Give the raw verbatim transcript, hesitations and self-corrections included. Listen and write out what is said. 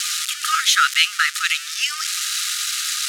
Shopping by putting you